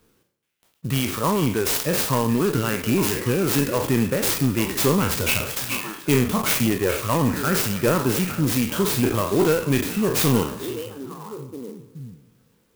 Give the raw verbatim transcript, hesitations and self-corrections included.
Die Frauen des S V null drei Geseke sind auf dem besten Weg zur Meisterschaft. Im Topspiel der Frauen-Kreisliga besiegten sie TuS Lipperode mit vier zu null.